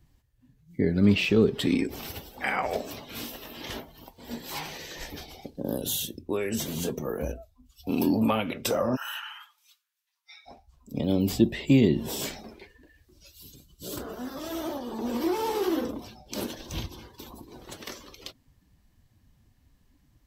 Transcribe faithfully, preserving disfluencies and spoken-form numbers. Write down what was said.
Here, let me show it to you. Ow. Let's see, where's the zipper at? Move my guitar. And unzip his.